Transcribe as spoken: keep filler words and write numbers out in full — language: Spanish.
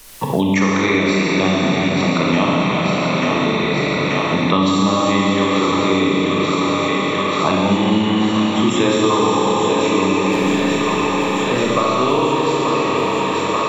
un choque así tan, tan cañón. Entonces más bien yo creo que algún suceso